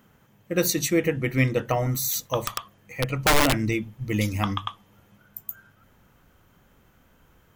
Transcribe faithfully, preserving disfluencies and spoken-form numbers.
It is situated between the towns of Hartlepool and Billingham.